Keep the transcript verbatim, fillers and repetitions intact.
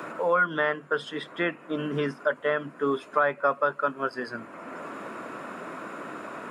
The old man persisted in his attempt to strike up a conversation.